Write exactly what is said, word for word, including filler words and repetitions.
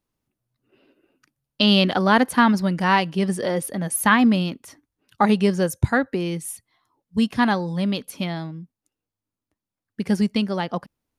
And a lot of times when God gives us an assignment or he gives us purpose, we kinda limit him because we think of like, "Okay"